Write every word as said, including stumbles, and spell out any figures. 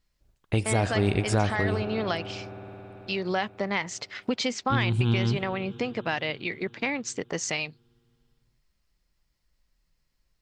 And it's like Exactly, exactly. entirely new, like you left the nest, which is fine because, you Mm-hmm. know, when you think about it, your your parents did the same.